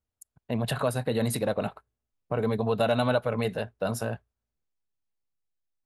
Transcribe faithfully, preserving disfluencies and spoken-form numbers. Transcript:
Hay muchas cosas que yo ni siquiera conozco, porque mi computadora no me lo permite. Entonces,